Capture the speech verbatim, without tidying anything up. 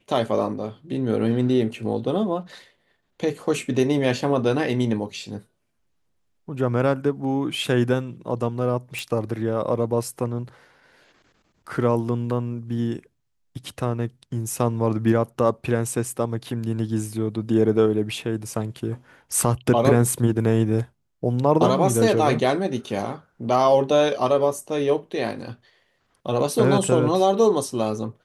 tayfadan da. Bilmiyorum, emin değilim kim olduğunu ama pek hoş bir deneyim yaşamadığına eminim o kişinin. Hocam herhalde bu şeyden adamlara atmışlardır ya. Arabistan'ın krallığından bir iki tane insan vardı. Biri hatta prensesti ama kimliğini gizliyordu. Diğeri de öyle bir şeydi sanki. Sahte Ara prens miydi neydi? Onlardan mıydı Arabasta'ya daha acaba? gelmedik ya. Daha orada Arabasta yoktu yani. Arabasta ondan Evet, evet. sonralarda olması lazım.